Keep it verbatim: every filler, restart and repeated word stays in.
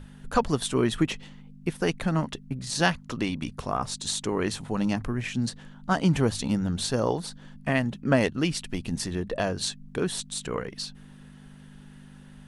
A couple of stories which, if they cannot exactly be classed as stories of warning apparitions, are interesting in themselves, and may at least be considered as ghost stories.